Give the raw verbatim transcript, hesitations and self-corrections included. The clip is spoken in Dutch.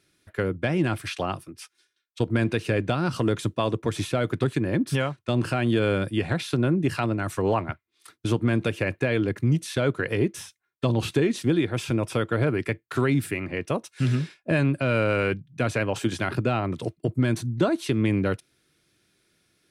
bijna verslavend. Dus op het moment dat jij dagelijks een bepaalde portie suiker tot je neemt, ja. dan gaan je, je hersenen die gaan ernaar verlangen. Dus op het moment dat jij tijdelijk niet suiker eet, dan nog steeds willen je hersenen dat suiker hebben. Kijk, craving heet dat. Mm-hmm. En uh, daar zijn wel studies naar gedaan. Dat op, op het moment dat je minder